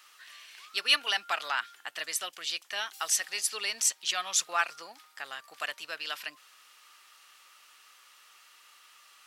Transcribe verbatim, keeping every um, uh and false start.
I avui en volem parlar, a través del projecte Els secrets dolents jo no els guardo, que la cooperativa Vilafranquense